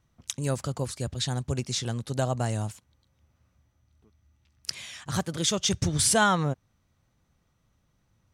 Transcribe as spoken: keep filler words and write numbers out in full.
יואב קרקובסקי, הפרשן הפוליטי שלנו. תודה רבה, יואב. אחת הדרישות שפורסם